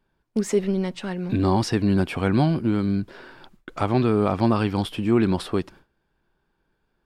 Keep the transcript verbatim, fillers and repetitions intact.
Ou c'est venu naturellement? Non, c'est venu naturellement. Euh, avant de, avant d'arriver en studio, les morceaux étaient